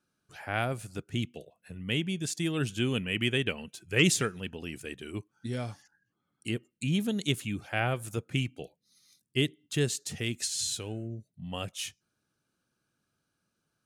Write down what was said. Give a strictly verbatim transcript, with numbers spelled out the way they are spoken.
have the people, and maybe the Steelers do, and maybe they don't. They certainly believe they do. Yeah. If, even if you have the people, it just takes so much